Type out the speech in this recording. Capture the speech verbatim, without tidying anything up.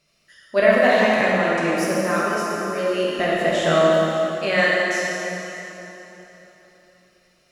whatever the heck I wanna do, so that was really beneficial, and